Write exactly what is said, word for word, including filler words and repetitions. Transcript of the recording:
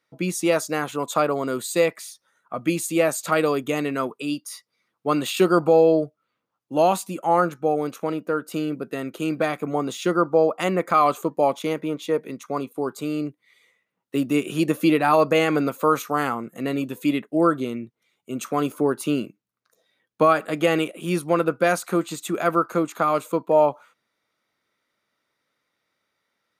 B C S national title in oh six, a B C S title again in oh eight, won the Sugar Bowl, lost the Orange Bowl in twenty thirteen, but then came back and won the Sugar Bowl and the college football championship in twenty fourteen. They did, he defeated Alabama in the first round, and then he defeated Oregon in twenty fourteen. But again, he's one of the best coaches to ever coach college football.